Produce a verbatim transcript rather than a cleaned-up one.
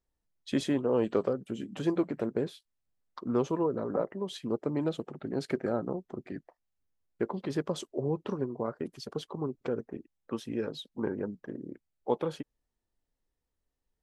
Sí, sí, no, y total, yo, si- yo siento que tal vez no solo el hablarlo, sino también las oportunidades que te da, ¿no? Porque ya con que sepas otro lenguaje, que sepas comunicarte tus ideas mediante otras